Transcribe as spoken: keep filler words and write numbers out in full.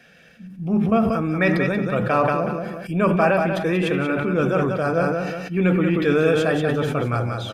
Bufa amb mètode impecable i no para fins que deixa la natura derrotada i una collita de deixalles desfermades.